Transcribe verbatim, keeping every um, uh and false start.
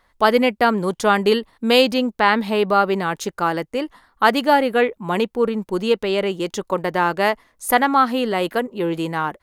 பதினெட்டாம் நூற்றாண்டில் மெய்டிங்கு பாம்ஹெய்பாவின் ஆட்சிக் காலத்தில் அதிகாரிகள் மணிப்பூரின் புதிய பெயரை ஏற்றுக்கொண்டதாக சனமாஹி லைகன் எழுதினார்.